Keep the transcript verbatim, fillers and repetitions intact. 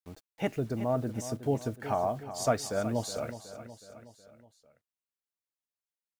Hitler demanded the support of Kahr, Seisser and Lossow.